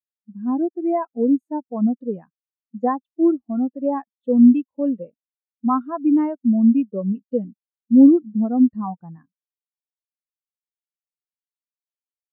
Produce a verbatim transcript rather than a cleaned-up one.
ᱵᱷᱟᱨᱚᱛ ᱨᱮᱭᱟᱜ ᱳᱲᱤᱥᱥᱟ ᱯᱚᱱᱚᱛ ᱨᱮᱭᱟᱜ ᱡᱟᱡᱽᱯᱩᱨ ᱦᱚᱱᱚᱛ ᱨᱮᱭᱟᱜ ᱪᱚᱱᱰᱤᱠᱷᱳᱞ ᱨᱮ ᱢᱟᱦᱟᱵᱤᱱᱟᱭᱚᱠ ᱢᱚᱱᱫᱤᱨ ᱫᱚ ᱢᱤᱫᱴᱟᱝ ᱢᱩᱬᱩᱫ ᱫᱷᱚᱨᱚᱢ ᱴᱷᱟᱶ ᱠᱟᱱᱟ।